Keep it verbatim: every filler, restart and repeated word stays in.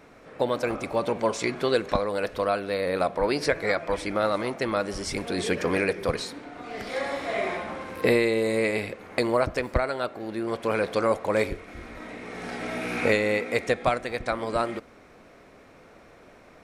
coma treinta y cuatro por ciento del padrón electoral de la provincia, que es aproximadamente más de seiscientos dieciocho mil electores. Eh, en horas tempranas han acudido nuestros electores a los colegios. Eh, esta es parte que estamos dando